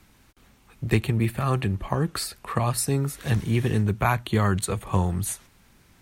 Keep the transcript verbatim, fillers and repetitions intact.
They can be found in parks, crossings, and even in the backyards of homes.